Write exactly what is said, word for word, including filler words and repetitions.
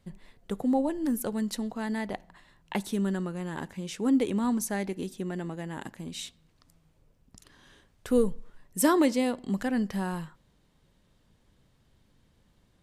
da kuma wannan tsawancin kwana da ake mana magana a kan shi, wanda Imamu Sadiq yake mana magana a kan shi. To za mu je mu karanta